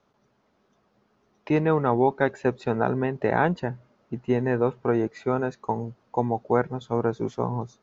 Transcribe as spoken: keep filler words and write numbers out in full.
Tiene una boca excepcionalmente ancha y tiene dos proyecciones como cuernos sobre sus ojos.